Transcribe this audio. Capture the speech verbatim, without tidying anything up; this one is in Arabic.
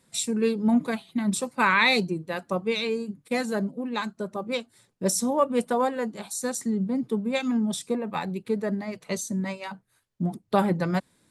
actually ممكن احنا نشوفها عادي، ده طبيعي كذا، نقول لا ده طبيعي، بس هو بيتولد احساس للبنت وبيعمل مشكلة بعد كده ان هي تحس ان هي مضطهدة.